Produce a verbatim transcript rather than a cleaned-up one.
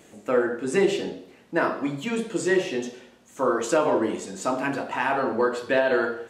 Third position. Now, we use positions for several reasons. Sometimes a pattern works better